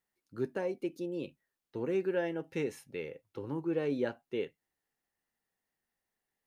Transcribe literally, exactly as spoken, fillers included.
具体的にどれぐらいのペースでどのぐらいやって